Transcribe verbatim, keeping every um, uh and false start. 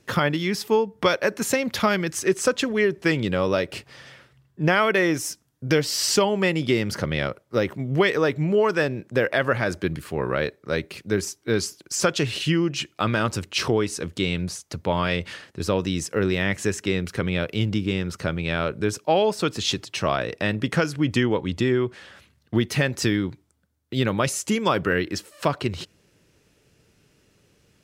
kind of useful, but at the same time, it's it's such a weird thing, you know, like nowadays there's so many games coming out, like way, like more than there ever has been before, right? Like there's there's such a huge amount of choice of games to buy. There's all these early access games coming out, indie games coming out. There's all sorts of shit to try. And because we do what we do, we tend to, you know, my Steam library is fucking